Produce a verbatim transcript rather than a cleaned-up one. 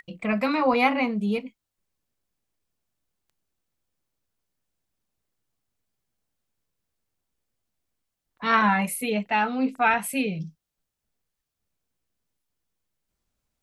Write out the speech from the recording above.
Creo que me voy a rendir. Ay, sí, estaba muy fácil.